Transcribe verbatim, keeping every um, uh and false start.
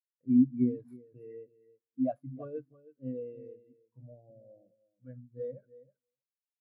Y, y, este, y así puedes eh, como vender